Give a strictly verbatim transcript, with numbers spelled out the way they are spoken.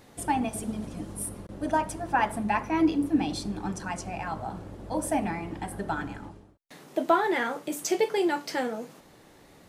Explain their significance. We'd like to provide some background information on Tyto alba, also known as the barn owl. The barn owl is typically nocturnal.